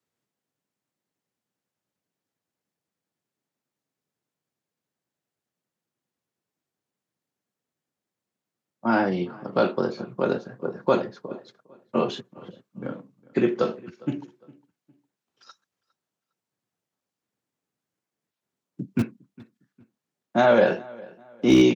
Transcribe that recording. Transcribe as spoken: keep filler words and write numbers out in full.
Ay, ¿cuál puede ser? ¿Cuál es? ¿Cuál es? ¿Cuál es? ¿Cuál es? No lo sé, no lo sé. No. Krypton. A ver. Y